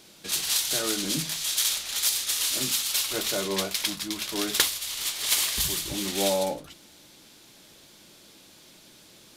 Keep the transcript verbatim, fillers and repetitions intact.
experiment and perhaps I will have good use for it. Put it on the wall.